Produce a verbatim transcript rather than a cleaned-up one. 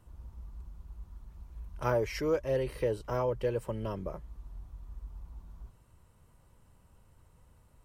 I'm sure Eric has our telephone number.